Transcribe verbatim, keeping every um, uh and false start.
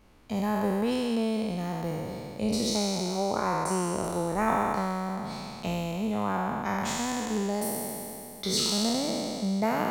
And me, and I've been interested in more ideas of going out. And, you know, I, I try to be less discriminating. Not